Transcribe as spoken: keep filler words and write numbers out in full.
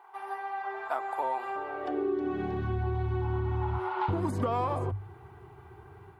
Who's that?